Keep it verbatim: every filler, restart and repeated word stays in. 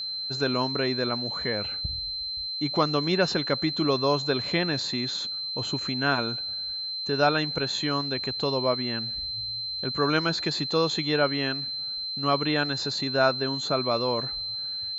del hombre y de la mujer. Y cuando miras el capítulo dos del Génesis, o su final, te da la impresión de que todo va bien. El problema es que si todo siguiera bien, no habría necesidad de un Salvador.